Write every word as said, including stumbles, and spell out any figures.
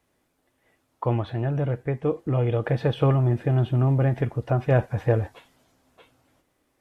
Como señal de respeto, los iroqueses sólo mencionan su nombre en circunstancias especiales.